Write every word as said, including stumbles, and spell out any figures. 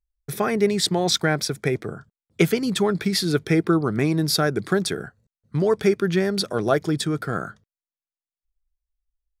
Find any small scraps of paper. If any torn pieces of paper remain inside the printer, more paper jams are likely to occur.